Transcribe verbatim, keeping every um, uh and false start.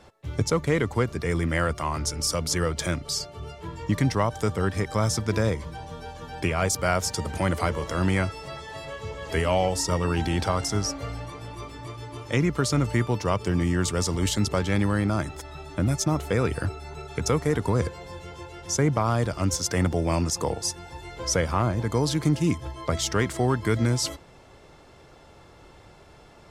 It's okay to quit the daily marathons and sub-zero temps. You can drop the third hit glass of the day, the ice baths to the point of hypothermia, the all-celery detoxes. eighty percent of people drop their New Year's resolutions by January ninth, and that's not failure. It's okay to quit. Say bye to unsustainable wellness goals. Say hi to goals you can keep, like straightforward goodness.